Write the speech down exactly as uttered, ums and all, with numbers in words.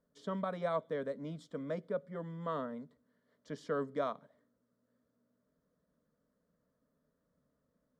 somebody out there that needs to make up your mind to serve God.